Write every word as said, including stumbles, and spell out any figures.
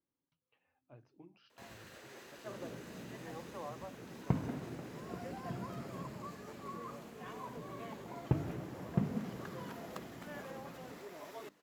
Als unstrittig